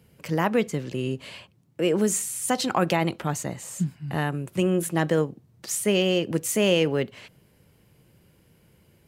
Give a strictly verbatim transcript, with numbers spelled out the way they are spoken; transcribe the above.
collaboratively, it was such an organic process. Mm-hmm. Um, things Nabil say would say would